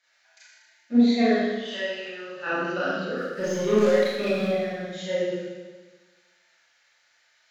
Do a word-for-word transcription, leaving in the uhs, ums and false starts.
I'm just going to show you how these buttons work because they do work, and I'm going to show you